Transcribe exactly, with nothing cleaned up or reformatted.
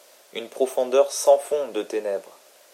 Une profondeur sans fond de ténèbres.